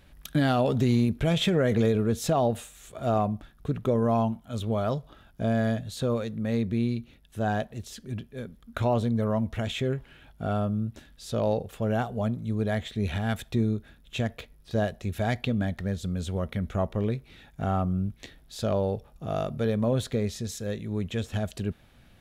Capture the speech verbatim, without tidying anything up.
Now, the pressure regulator itself um, could go wrong as well. Uh, so it may be that it's uh, causing the wrong pressure. Um, so for that one, you would actually have to check that the vacuum mechanism is working properly. Um, so, uh, but in most cases, uh, you would just have to